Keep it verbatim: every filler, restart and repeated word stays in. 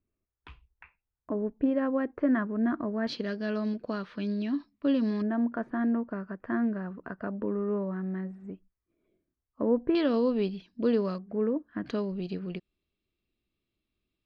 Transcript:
Obupiira bwa ttena buna obwa kiragala omukwafu ennyo buli munda mu kasanduuko akatangaavu aka bbululu ow'amazzi. Obupiira obubiri buli waggulu ate obubiri buli